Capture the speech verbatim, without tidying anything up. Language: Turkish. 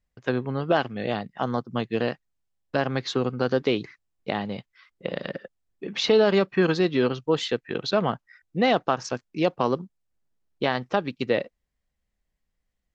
Tabii bunu vermiyor yani anladığıma göre vermek zorunda da değil. Yani e, bir şeyler yapıyoruz ediyoruz boş yapıyoruz ama ne yaparsak yapalım yani tabii ki de